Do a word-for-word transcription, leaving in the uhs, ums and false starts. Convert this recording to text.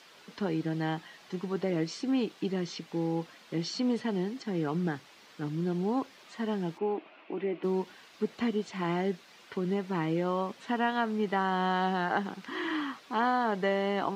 일어나 누구보다 열심히 일하시고 열심히 사는 저희 엄마 너무너무 사랑하고 올해도 무탈이 잘 보내봐요. 사랑합니다. 아, 네.